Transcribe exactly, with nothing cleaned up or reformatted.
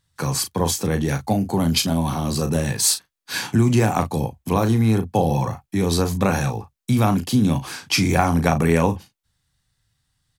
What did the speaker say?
z prostredia konkurenčného há zet dé es. Ľudia ako Vladimír Pór, Jozef Brhel, Ivan Kiňo či Jan Gabriel